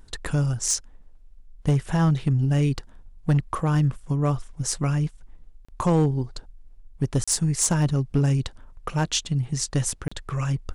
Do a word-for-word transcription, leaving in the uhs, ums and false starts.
to curse. They found him laid, when crime for wrath was rife, cold, with the suicidal blade clutched in his desperate gripe.